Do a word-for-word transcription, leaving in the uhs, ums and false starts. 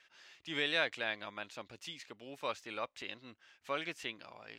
De vælgererklæringer, man som parti skal bruge for at stille op til enten Folketing og